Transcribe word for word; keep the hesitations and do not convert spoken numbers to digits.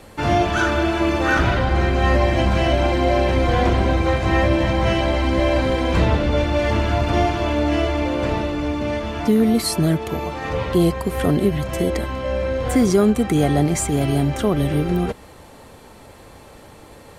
Du lyssnar på Eko från urtiden, tionde delen i serien Trollrunor.